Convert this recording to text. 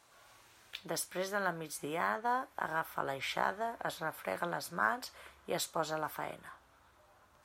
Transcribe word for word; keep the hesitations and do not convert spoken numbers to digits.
Després de la migdiada, agafa l'aixada, es refrega les mans i es posa a la faena.